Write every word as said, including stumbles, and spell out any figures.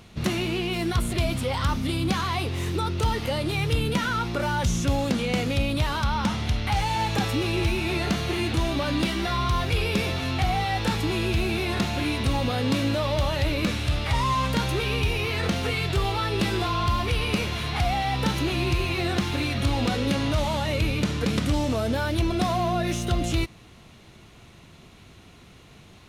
Ты на свете обвиняй, но только не меня, прошу, не меня. Этот мир придуман не нами, этот мир придуман не мной. Этот мир придуман не нами, этот мир придуман не мной. Придумано не мной, что мчит.